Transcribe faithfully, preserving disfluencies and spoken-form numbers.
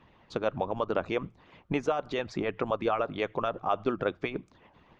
ஆலோசகர் முகமது ரஹீம், நிசார் ஜேம்ஸ் ஏற்றுமதியாளர் இயக்குனர் அப்துல் ரக்வி,